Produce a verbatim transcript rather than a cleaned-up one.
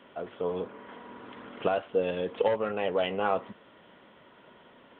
So plus uh, it's overnight right now.